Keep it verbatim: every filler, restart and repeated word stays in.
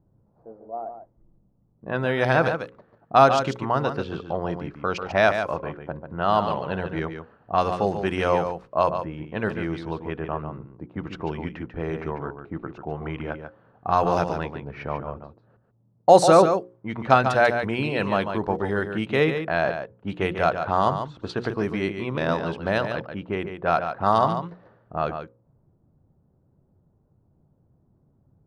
And there you have it. Uh, just keep in mind that this is only the first half of a phenomenal interview. Uh, the full video of the interview is located on the Cubert School YouTube page over at Cubert School Media. Uh, we'll have a link in the show notes. Also, you can contact me and my group over here at Geekade at geekade dot com, specifically via email as mail at geekade dot com. Uh,